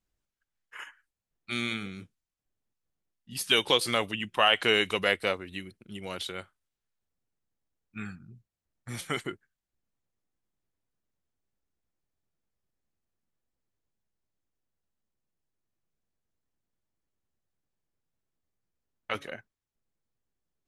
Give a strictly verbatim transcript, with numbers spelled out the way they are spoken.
Mm. You still close enough where you probably could go back up if you you want to. Mm. Okay.